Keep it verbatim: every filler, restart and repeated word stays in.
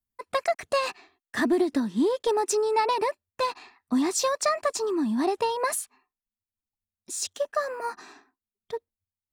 あったかくて、かぶるといい気持ちになれるって親潮ちゃんたちにも言われています。指揮官も、と、